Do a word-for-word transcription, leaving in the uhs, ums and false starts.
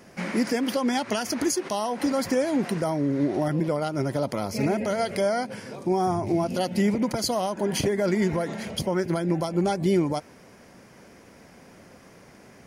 E temos também a praça principal, que nós temos que dar um, uma melhorada naquela praça, né? Para que é uma, um atrativo do pessoal quando chega ali, vai, principalmente vai no Bar do Nadinho. No bar...